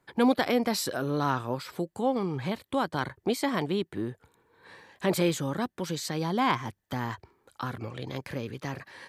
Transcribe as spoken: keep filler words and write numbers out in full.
No mutta entäs La Rochefoucaultin herttuatar, missä hän viipyy? Hän seisoo rappusissa ja läähättää, armollinen kreivitär,